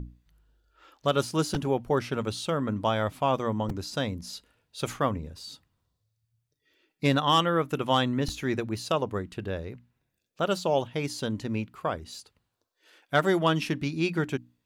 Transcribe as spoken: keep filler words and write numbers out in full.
Let us listen to a portion of a sermon by our Father among the Saints, Sophronius. In honor of the divine mystery that we celebrate today, let us all hasten to meet Christ. Everyone should be eager to